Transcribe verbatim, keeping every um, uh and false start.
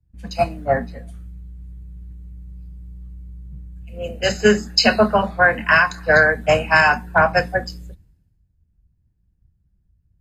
pertaining thereto. I mean, this is typical for an actor. They have profit participation.